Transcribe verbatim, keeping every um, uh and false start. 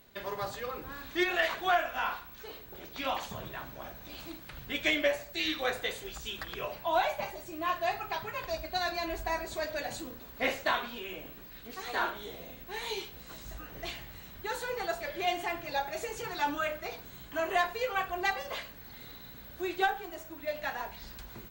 Información. Y recuerda que yo soy la muerte y que investigo este suicidio. O este asesinato, ¿eh? Porque acuérdate de que todavía no está resuelto el asunto. Está bien, está ay, bien. Ay. Yo soy de los que piensan que la presencia de la muerte nos reafirma con la vida. Fui yo quien descubrió el cadáver.